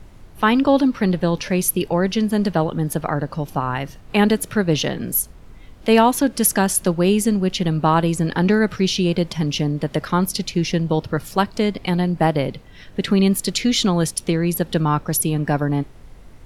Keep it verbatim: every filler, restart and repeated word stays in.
Feingold and Prindiville trace the origins and developments of Article five and its provisions. They also discuss the ways in which it embodies an underappreciated tension that the Constitution both reflected and embedded between institutionalist theories of democracy and governance